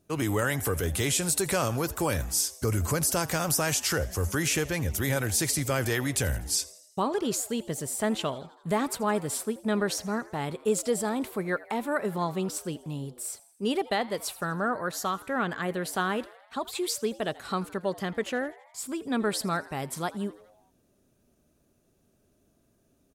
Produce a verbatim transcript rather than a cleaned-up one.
you'll be wearing for vacations to come with Quince. Go to quince.com slash trip for free shipping and three sixty-five day returns. Quality sleep is essential. That's why the Sleep Number Smart Bed is designed for your ever-evolving sleep needs. Need a bed that's firmer or softer on either side? Helps you sleep at a comfortable temperature? Sleep Number Smart Beds let you